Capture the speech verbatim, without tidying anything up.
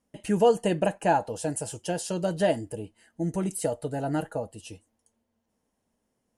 È più volte braccato, senza successo, da Gentry, un poliziotto della narcotici.